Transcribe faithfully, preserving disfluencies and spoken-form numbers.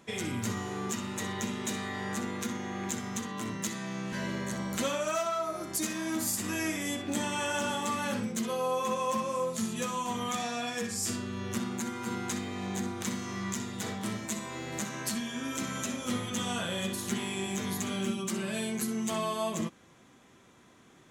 Go to sleep now and close your eyes. Tonight's dreams will bring tomorrow.